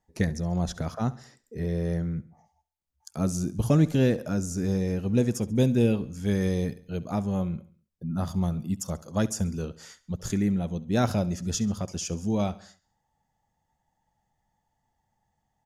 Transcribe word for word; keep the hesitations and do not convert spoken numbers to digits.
כן, זה ממש ככה. אז בכל מקרה, אז רב לוי יצחק בנדר ורב אברהם נחמן יצחק וייצהנדלר מתחילים לעבוד ביחד, נפגשים אחת לשבוע.